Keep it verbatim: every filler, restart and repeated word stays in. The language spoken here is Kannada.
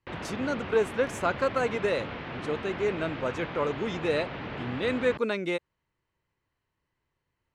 ಚಿನ್ನದ ಬ್ರೇಸ್ಲೆಟ್ ಸಖತ್ತಾಗಿದೆ, ಜೊತೆಗೆ ನನ್ ಬಜೆಟ್ ಒಳಗೂ ಇದೆ. ಇನ್ನೇನ್ ಬೇಕು ನಂಗೆ?